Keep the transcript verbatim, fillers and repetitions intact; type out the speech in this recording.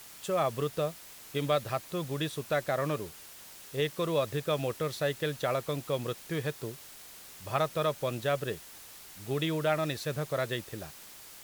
ଉଚ୍ଚ ଆବୃତ କିମ୍ବା ଧାତୁ ଗୁଡ଼ି ସୂତା କାରଣରୁ ଏକରୁ ଅଧିକ ମୋଟରସାଇକେଲ୍ ଚାଳକଙ୍କ ମୃତ୍ୟୁ ହେତୁ ଭାରତର ପଞ୍ଜାବରେ ଗୁଡ଼ି ଉଡ଼ାଣ ନିଷେଧ କରାଯାଇଥିଲା ।